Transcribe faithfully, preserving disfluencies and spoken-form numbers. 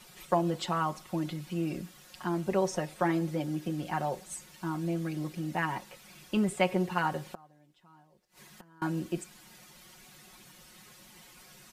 from the child's point of view, um, but also framed then within the adult's um, memory looking back. In the second part of Father and Child, um, it's